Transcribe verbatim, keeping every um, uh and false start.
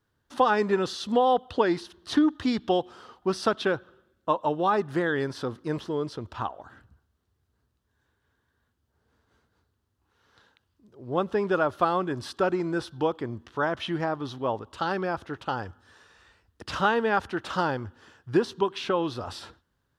find in a small place two people with such a, a, a wide variance of influence and power. One thing that I've found in studying this book, and perhaps you have as well, that time after time, time after time, this book shows us